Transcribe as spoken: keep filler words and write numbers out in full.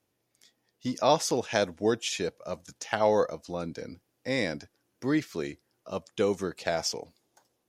He also had wardship of the Tower of London and, briefly, of Dover Castle.